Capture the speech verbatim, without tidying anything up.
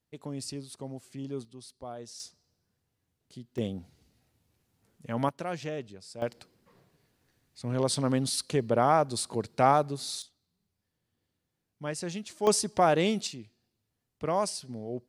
reconhecidos como filhos dos pais que têm. É uma tragédia, certo? São relacionamentos quebrados, cortados. Mas se a gente fosse parente próximo ou